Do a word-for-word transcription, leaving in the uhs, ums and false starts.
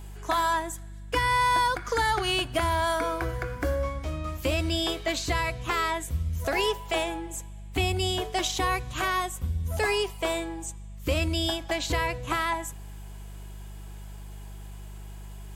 claws. Go, Chloe, go. Finny the shark has three fins. Finny the shark has three fins. Finny the shark has